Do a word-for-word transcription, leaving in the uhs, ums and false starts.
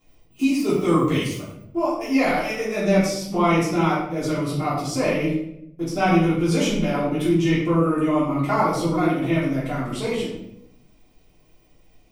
He's the third baseman. Well, yeah, and that's why it's not, as I was about to say, it's not even a position battle between Jake Burger and Yoan Moncada, so we're not even having that conversation.